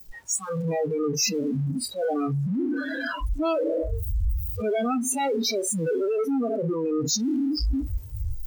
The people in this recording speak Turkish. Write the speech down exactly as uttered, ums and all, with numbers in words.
sandım olduğunu düşünüyorum toleransın. Bu toleranssal içerisinde üretim yapabilmem için